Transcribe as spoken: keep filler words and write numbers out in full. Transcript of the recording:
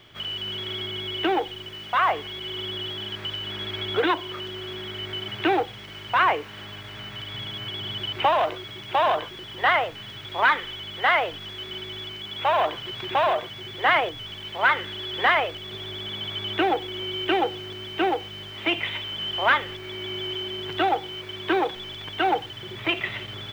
two, five. Group two, five. Four, four, nine, one, nine. Four, four, nine, one, nine. Two, two, two, six, one. Two, two, two, six,